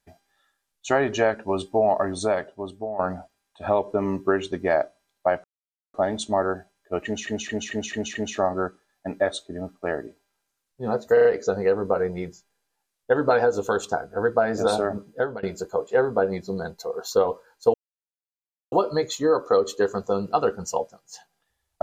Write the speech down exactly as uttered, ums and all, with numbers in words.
StrategyAct was born, or Zect was born to help them bridge the gap by playing smarter, coaching string, string, string, string, string stronger, and executing with clarity. You know, that's great because I think everybody needs, everybody has a first time. Everybody's, yes, uh, everybody needs a coach. Everybody needs a mentor. So, so what makes your approach different than other consultants?